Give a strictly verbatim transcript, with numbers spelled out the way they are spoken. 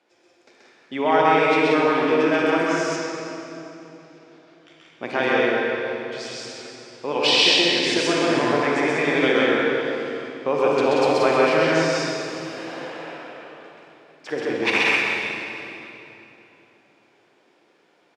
You are the ancient worker who lived in that place? Like how you just a little shit in your sibling and over things they like both adults with life insurance. It's great to be back.